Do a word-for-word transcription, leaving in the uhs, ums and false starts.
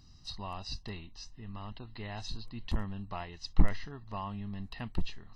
law states the amount of gas is determined by its pressure, volume, and temperature.